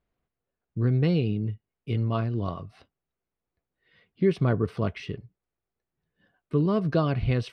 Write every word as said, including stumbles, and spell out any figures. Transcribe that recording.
Remain in my love. Here's my reflection. The love God has